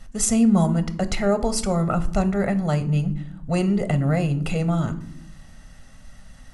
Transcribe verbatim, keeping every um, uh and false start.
The same moment, a terrible storm of thunder and lightning, wind and rain came on.